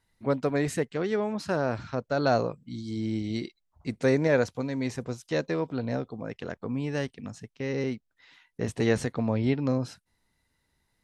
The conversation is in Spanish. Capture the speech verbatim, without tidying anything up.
En cuanto me dice que, oye, vamos a, a tal lado, y, y Tania responde y me dice, pues es que ya tengo planeado como de que la comida y que no sé qué, y este, ya sé cómo irnos.